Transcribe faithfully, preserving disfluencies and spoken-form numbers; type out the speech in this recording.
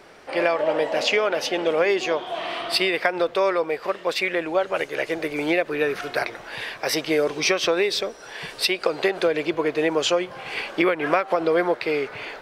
Que la ornamentación, haciéndolo ellos, ¿sí? Dejando todo lo mejor posible el lugar para que la gente que viniera pudiera disfrutarlo. Así que orgulloso de eso, ¿sí? Contento del equipo que tenemos hoy y bueno, y más cuando vemos que